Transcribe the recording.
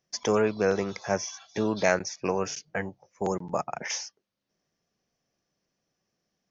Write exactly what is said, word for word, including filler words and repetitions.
The two-storey building has two dance floors and four bars.